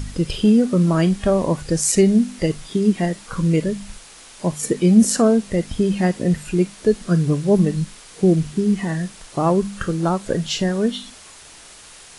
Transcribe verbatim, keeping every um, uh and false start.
did he remind her of the sin that he had committed, of the insult that he had inflicted on the woman whom he had vowed to love and cherish?